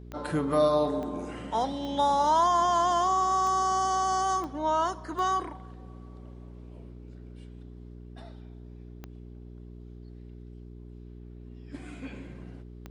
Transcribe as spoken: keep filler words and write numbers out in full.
أكبر الله أكبر.